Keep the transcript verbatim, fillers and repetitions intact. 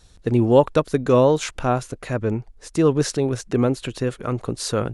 Then he walked up the gulch past the cabin, still whistling with demonstrative unconcern.